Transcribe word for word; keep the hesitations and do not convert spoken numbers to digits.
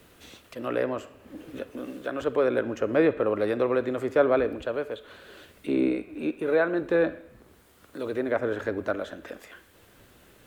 que no leemos, ya, ya no se puede leer muchos medios, pero leyendo el boletín oficial vale muchas veces. Y, y, y realmente lo que tiene que hacer es ejecutar la sentencia.